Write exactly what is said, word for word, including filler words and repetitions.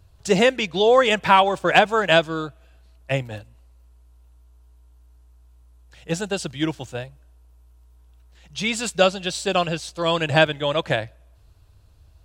To him be glory and power forever and ever. Amen. Isn't this a beautiful thing? Jesus doesn't just sit on his throne in heaven going, okay,